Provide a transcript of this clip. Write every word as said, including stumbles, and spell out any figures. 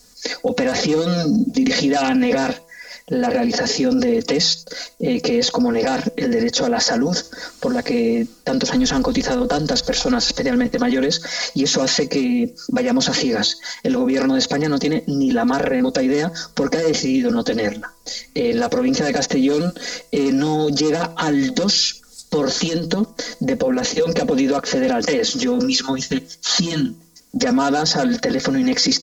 operación dirigida a negar la realización de test, eh, que es como negar el derecho a la salud, por la que tantos años han cotizado tantas personas, especialmente mayores, y eso hace que vayamos a ciegas. El gobierno de España no tiene ni la más remota idea porque ha decidido no tenerla. Eh, la provincia de Castellón eh, no llega al dos por ciento de población que ha podido acceder al test. Yo mismo hice cien llamadas al teléfono inexistente